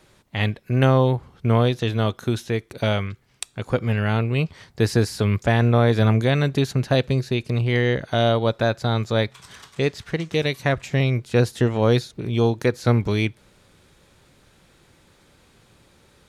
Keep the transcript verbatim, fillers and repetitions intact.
and no noise. There's no acoustic um, equipment around me. This is some fan noise, and I'm gonna do some typing so you can hear uh, what that sounds like. It's pretty good at capturing just your voice. You'll get some bleed.